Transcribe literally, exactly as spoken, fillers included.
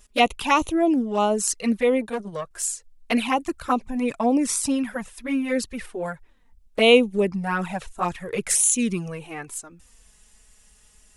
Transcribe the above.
Yet Catherine was in very good looks, and had the company only seen her three years before, they would now have thought her exceedingly handsome.